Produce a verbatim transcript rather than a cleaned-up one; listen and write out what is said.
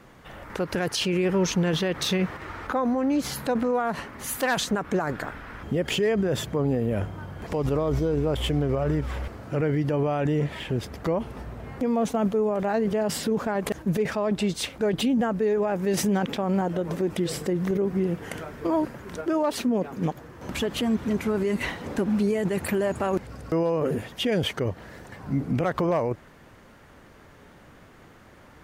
Potracili różne rzeczy. Komunizm to była straszna plaga. Nieprzyjemne wspomnienia. Po drodze zatrzymywali, rewidowali wszystko. Nie można było radia słuchać, wychodzić. Godzina była wyznaczona do dwudziestej drugiej. No, było smutno. Przeciętny człowiek to biedę klepał. Było ciężko, brakowało.